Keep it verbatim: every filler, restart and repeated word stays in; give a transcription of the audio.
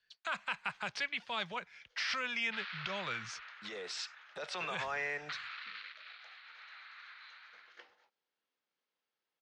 seventy-five what? Trillion dollars. Yes, that's on the high end.